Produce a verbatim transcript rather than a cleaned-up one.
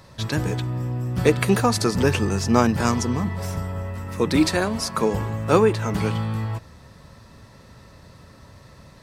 Debit. It can cost as little as nine pounds a month. For details, call oh eight hundred